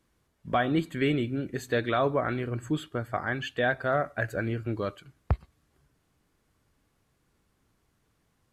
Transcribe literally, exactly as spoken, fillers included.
Bei nicht wenigen ist der Glaube an ihren Fußballverein stärker als an ihren Gott.